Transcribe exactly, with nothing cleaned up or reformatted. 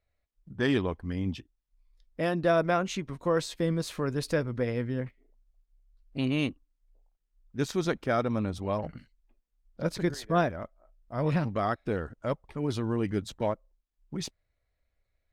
They look mangy. And uh, mountain sheep, of course, famous for this type of behavior. Mm-hmm. This was at Catamount as well. That's, That's a good spot. Area. I went yeah. back there. Up, it was a really good spot. We